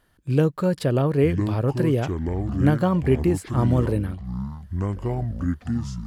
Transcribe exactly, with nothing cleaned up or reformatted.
ᱞᱟᱹᱣᱠᱟᱹ ᱪᱟᱞᱟᱣ ᱨᱮ ᱵᱷᱟᱨᱚᱛ ᱨᱮᱭᱟᱜ ᱱᱟᱜᱟᱢ ᱵᱨᱤᱴᱤᱥ ᱟᱢᱚᱞ ᱨᱮᱱᱟᱜ